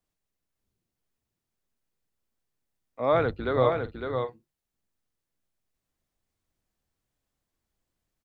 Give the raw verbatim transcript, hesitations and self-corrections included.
Olha, que legal, olha, que legal.